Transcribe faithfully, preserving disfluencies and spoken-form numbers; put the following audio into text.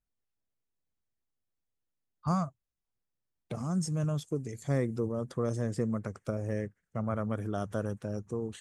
हाँ, डांस मैंने उसको देखा है एक दो बार, थोड़ा सा ऐसे मटकता है, कमर अमर हिलाता रहता है, तो